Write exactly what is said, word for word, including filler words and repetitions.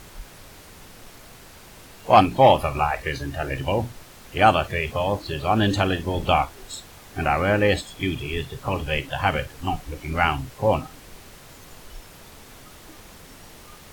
One-fourth of life is intelligible. The other three-fourths is unintelligible darkness, and our earliest duty is to cultivate the habit of not looking round the corner.